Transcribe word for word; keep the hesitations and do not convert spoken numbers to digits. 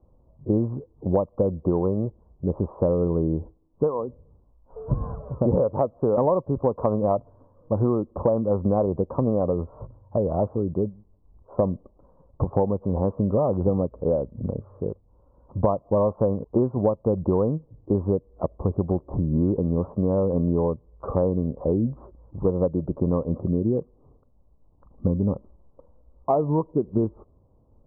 is what they're doing necessarily steroids? Yeah, that's it. A lot of people are coming out, who are claimed as natty, they're coming out as, hey, I actually did some performance-enhancing drugs. I'm like, yeah, no shit. But what I was saying is, what they're doing, is it applicable to you and your scenario and your training age, whether that be beginner or intermediate? Maybe not. I've looked at this